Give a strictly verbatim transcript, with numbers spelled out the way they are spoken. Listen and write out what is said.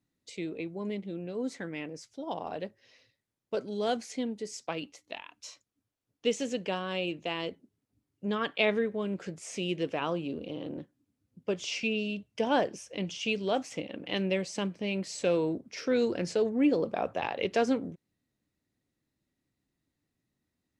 to a woman who knows her man is flawed, but loves him despite that. This is a guy that not everyone could see the value in, but she does, and she loves him. And there's something so true and so real about that. It doesn't